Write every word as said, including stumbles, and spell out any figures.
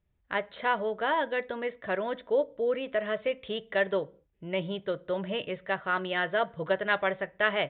अच्छा होगा अगर तुम इस खरोंच को पूरी तरह से ठीक कर दो, नहीं तो तुम्हें इसका खामियाजा भुगतना पड़ सकता है।